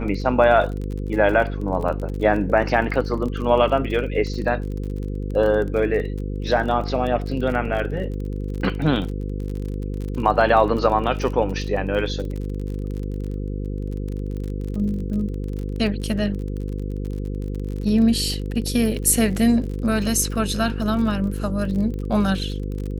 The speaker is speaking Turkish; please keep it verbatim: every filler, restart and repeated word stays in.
bilsem bayağı ilerler turnuvalarda. Yani ben kendi katıldığım turnuvalardan biliyorum. Eskiden e, böyle düzenli antrenman yaptığım dönemlerde madalya aldığım zamanlar çok olmuştu, yani öyle söyleyeyim. Tebrik ederim. İyiymiş. Peki sevdiğin böyle sporcular falan var mı, favorinin? Onlar